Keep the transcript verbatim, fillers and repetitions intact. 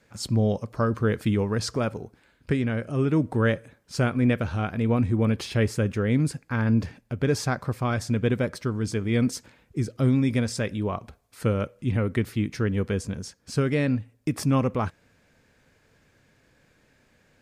that's more appropriate for your risk level. But, you know, a little grit certainly never hurt anyone who wanted to chase their dreams, and a bit of sacrifice and a bit of extra resilience is only going to set you up for, you know, a good future in your business. So again, it's not a black